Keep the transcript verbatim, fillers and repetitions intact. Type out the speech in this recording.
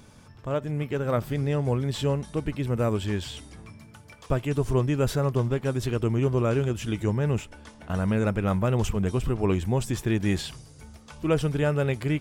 παρά την μη καταγραφή νέων μολύνσεων τοπικής μετάδοσης. Πακέτο φροντίδας άνω των δέκα δισεκατομμυρίων δολαρίων για τους ηλικιωμένους αναμένεται να περιλαμβάνει ο ομοσπονδιακός προϋπολογισμός της Τρίτης. Τουλάχιστον τριάντα νεκροί